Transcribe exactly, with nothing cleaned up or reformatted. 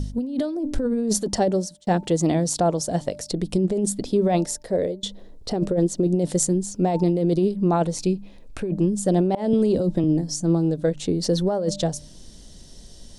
We need only peruse the titles of chapters in Aristotle's Ethics to be convinced that he ranks courage, temperance, magnificence, magnanimity, modesty, prudence, and a manly openness among the virtues as well as justice.